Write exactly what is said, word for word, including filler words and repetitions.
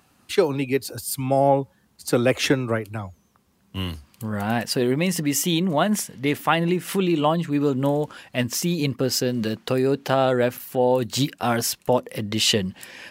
Malaysia only gets a small selection right now. Mm. Right. So it remains to be seen. Once they finally fully launch, we will know and see in person the Toyota RAV four G R Sport Edition.